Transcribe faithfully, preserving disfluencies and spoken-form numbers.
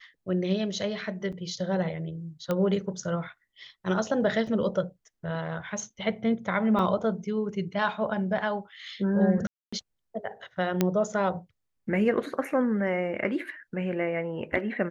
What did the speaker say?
وان هي مش اي حد بيشتغلها، يعني شابوه ليكوا بصراحه. انا اصلا بخاف من القطط، فحاسه حته ان انت تتعاملي مع قطط دي وتديها حقن بقى و... و... مم. لا، فالموضوع صعب. ما هي القطط اصلا آه، اليفه، ما هي لا يعني اليفه.